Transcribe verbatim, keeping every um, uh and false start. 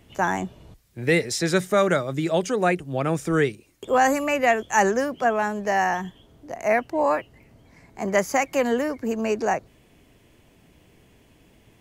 time. This is a photo of the Ultralight one oh three. Well, he made a, a loop around the, the airport, and the second loop he made like